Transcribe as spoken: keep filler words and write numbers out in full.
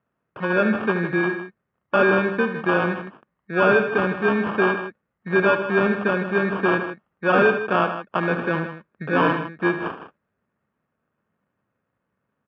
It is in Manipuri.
ꯊꯧꯔꯝꯁꯤꯡꯗꯤ Olympic Games, World Championship, European Championship, World Cup, ꯑꯃꯁꯨꯡ Grand Prix